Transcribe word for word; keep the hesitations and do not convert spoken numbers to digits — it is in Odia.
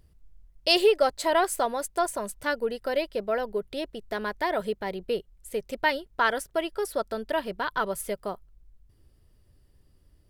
ଏହି ଗଛର ସମସ୍ତ ସଂସ୍ଥାଗୁଡ଼ିକରେ କେବଳ ଗୋଟିଏ ପିତାମାତା ରହିପାରିବେ, ସେଥିପାଇଁ ପାରସ୍ପରିକ ସ୍ୱତନ୍ତ୍ର ହେବା ଆବଶ୍ୟକ ।